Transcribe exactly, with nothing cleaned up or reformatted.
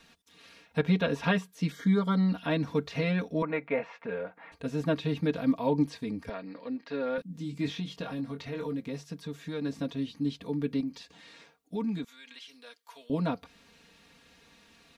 Herr Peter, es heißt, Sie führen ein Hotel ohne Gäste. Das ist natürlich mit einem Augenzwinkern. Und äh, die Geschichte, ein Hotel ohne Gäste zu führen, ist natürlich nicht unbedingt ungewöhnlich in der Corona-Pandemie.